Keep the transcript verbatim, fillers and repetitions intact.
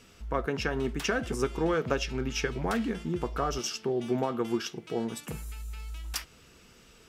По окончании печати закроет датчик наличия бумаги и покажет, что бумага вышла полностью.